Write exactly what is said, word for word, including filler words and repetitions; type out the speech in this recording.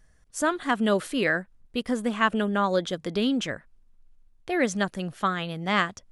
Some have no fear because they have no knowledge of the danger. There is nothing fine in that.